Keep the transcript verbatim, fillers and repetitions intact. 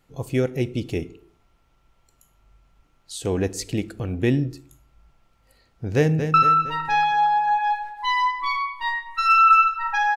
of your A P K. So let's click on build. Then, then